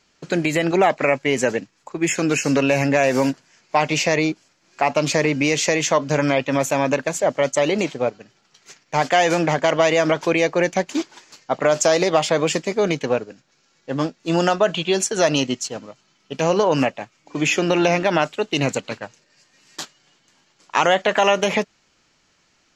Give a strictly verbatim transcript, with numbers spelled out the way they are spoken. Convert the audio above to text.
নতুন ডিজাইনগুলো আপনারা পেয়ে যাবেন। খুবই সুন্দর সুন্দর লেহেঙ্গা এবং পাটি শাড়ি, কাতান শাড়ি, বিয়ের শাড়ি সব ধরনের আইটেম আছে আমাদের কাছে, আপনারা চাইলে নিতে পারবেন। ঢাকা এবং ঢাকার বাইরে আমরা কোরিয়া করে থাকি, আপনারা চাইলে বাসায় বসে থেকেও নিতে পারবেন। এবং ইমো নাম্বার ডিটেলসে জানিয়ে দিচ্ছি আমরা। এটা হলো ওড়নাটা, খুবই সুন্দর লেহেঙ্গা, মাত্র তিন হাজার টাকা। আরো একটা কালার দেখা